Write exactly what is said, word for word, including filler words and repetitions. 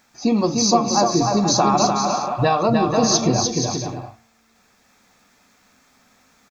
timeḍṣa akked timseɛṛaqt daɣen d tasekla.